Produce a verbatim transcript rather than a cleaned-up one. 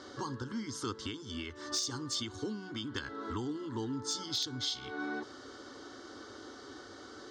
望得绿色田野响起轰鸣的隆隆鸡声时，